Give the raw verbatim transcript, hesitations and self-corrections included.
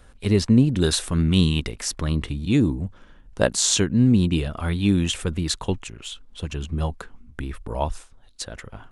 It is needless for me to explain to you that certain media are used for these cultures, such as milk, beef broth, et cetera.